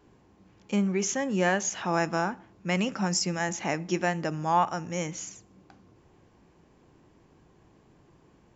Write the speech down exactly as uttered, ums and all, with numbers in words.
In recent years, however, many consumers have given the mall a miss